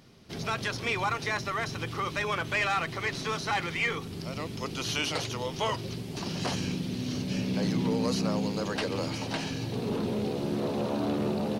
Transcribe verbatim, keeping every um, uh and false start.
It's not just me. Why don't you ask the rest of the crew if they want to bail out or commit suicide with you? I don't put decisions to a vote. Now, you roll us now, we'll never get it out.